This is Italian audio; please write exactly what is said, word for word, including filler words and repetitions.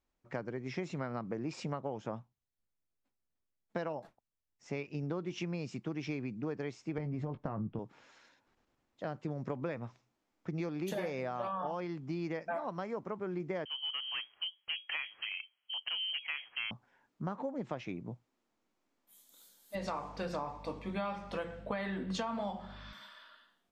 La tredicesima è una bellissima cosa, però se in dodici mesi tu ricevi due o tre stipendi soltanto, c'è un attimo un problema. Quindi ho l'idea, cioè, no, ho il dire, no. no, ma io ho proprio l'idea, ma come facevo? Esatto, esatto, più che altro è quel, diciamo,